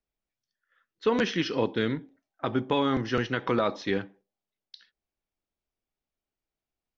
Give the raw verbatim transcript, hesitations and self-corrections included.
Co myślisz o tym, aby połę wziąć na kolację?